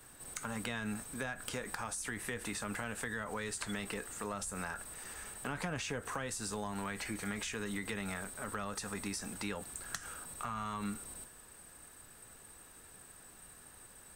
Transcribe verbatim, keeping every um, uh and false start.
And again, that kit costs three hundred fifty dollars, so I'm trying to figure out ways to make it for less than that. And I'll kind of share prices along the way too, to make sure that you're getting a, a relatively decent deal. Um,